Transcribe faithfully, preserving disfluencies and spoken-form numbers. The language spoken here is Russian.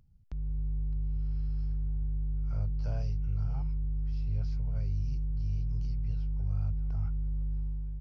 Отдай нам все свои деньги бесплатно.